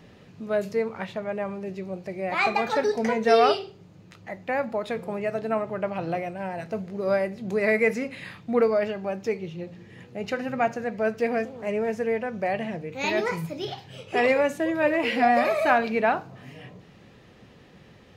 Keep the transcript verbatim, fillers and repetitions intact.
Birthday আসা মানে আমাদের জীবন থেকে একটা বছর কমে যাওয়া, একটা বছর কমে যাওয়া, তার জন্য আমার কোনটা ভালো লাগে না। আর এত বুড়ো হয়ে বুড়ো হয়ে গেছি, বুড়ো বয়সের বাচ্চা কিসের, এই ছোটো ছোটো বাচ্চাদের বার্থডে হয় অ্যানিভার্সারি, এটা ব্যাড হ্যাবিট, ঠিক আছে? অ্যানিভার্সারি মানে হ্যাঁ সালগিরা।